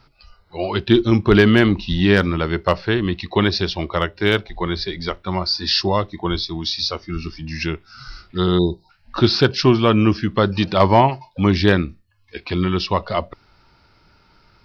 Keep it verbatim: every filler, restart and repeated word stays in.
ont été un peu les mêmes qui hier ne l'avaient pas fait, mais qui connaissaient son caractère, qui connaissaient exactement ses choix, qui connaissaient aussi sa philosophie du jeu. Euh, que cette chose-là ne fût pas dite avant me gêne, et qu'elle ne le soit qu'après.